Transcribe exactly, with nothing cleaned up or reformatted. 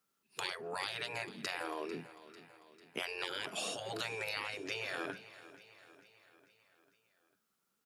by writing it down and not holding the idea